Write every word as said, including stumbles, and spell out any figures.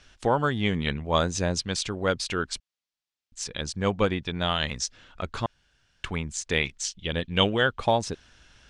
Former Union was, as Mister Webster explains, as nobody denies, a conflict between states, yet it nowhere calls it